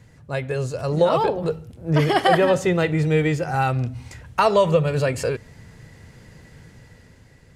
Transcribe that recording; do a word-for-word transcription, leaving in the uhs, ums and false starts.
Like there's a lot no. of it. Have you ever seen like these movies? Um, I love them. It was like. So